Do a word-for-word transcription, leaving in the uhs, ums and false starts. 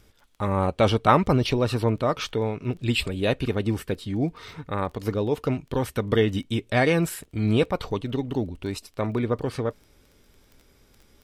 А та же Тампа начала сезон так, что ну, лично я переводил статью а, под заголовком «Просто Брэди и Арианс не подходят друг другу». То есть там были вопросы...